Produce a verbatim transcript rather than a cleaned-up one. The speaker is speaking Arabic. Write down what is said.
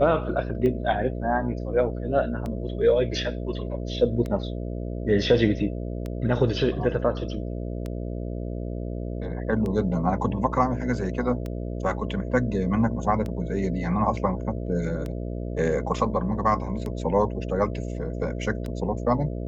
ففي الاخر جبنا عرفنا يعني طريقه وكده ان احنا نربطه اي اي بشات بوت الشات بوت نفسه، شات جي بي تي. بناخد الش- الداتا بتاعت شات جي بي تي. حلو جدا. انا كنت بفكر اعمل حاجه زي كده، فكنت محتاج منك مساعده في الجزئيه دي. يعني انا اصلا خدت آه، آه، كورسات برمجه بعد هندسه اتصالات، واشتغلت في في في شركه اتصالات فعلا.